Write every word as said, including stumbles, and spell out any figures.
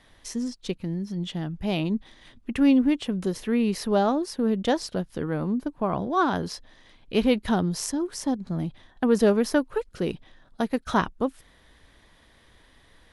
chickens, and champagne, between which of the three swells who had just left the room the quarrel was. It had come so suddenly, and was over so quickly, like a clap of